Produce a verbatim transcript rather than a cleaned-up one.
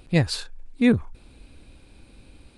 Yes, you.